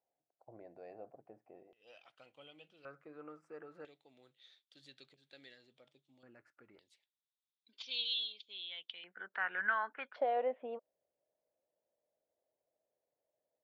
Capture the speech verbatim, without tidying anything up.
comiendo eso, porque es que eh, acá en Colombia tú sabes que es uno cero cero común, entonces siento que eso también hace parte como de la experiencia. Sí, sí, hay que disfrutarlo. No, qué chévere, sí.